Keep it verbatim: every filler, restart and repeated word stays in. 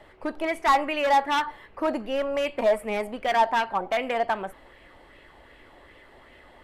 खुद के लिए स्टैंड भी ले रहा था, खुद गेम में तहस नहस भी कर रहा था, कंटेंट दे रहा था, मस्त